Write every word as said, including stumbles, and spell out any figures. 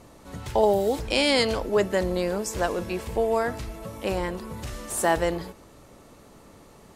Old in with the new, so that would be four and seven.